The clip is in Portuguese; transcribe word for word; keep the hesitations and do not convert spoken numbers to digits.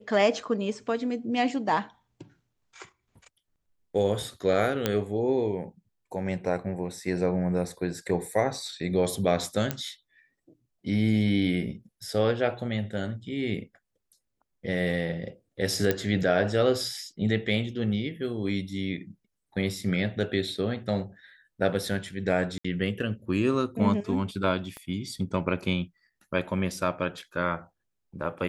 eclético nisso, pode me, me ajudar. Posso, claro, eu vou comentar com vocês algumas das coisas que eu faço e gosto bastante. E só já comentando que é, essas atividades, elas independem do nível e de conhecimento da pessoa, então dá para ser uma atividade bem tranquila, quanto uma Uhum. atividade difícil. Então, para quem vai começar a praticar, dá para